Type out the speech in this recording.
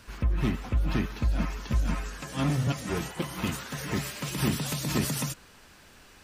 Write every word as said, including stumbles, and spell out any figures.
one hundred fifty.